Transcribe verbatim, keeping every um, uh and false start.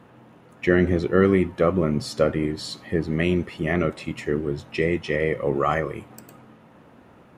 During his early Dublin studies his main piano teacher was J. J. O'Reilly.